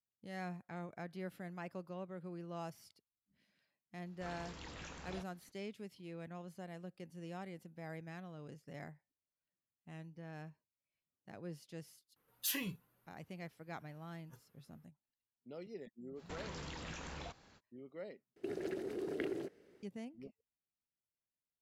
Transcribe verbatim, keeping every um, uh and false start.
Yeah, our our dear friend Michael Goldberg, who we lost, and, uh, I was on stage with you, and all of a sudden I look into the audience and Barry Manilow is there, and, uh, that was just I think I forgot my lines or something. No, you didn't. You were great. You were great. You think? Yeah.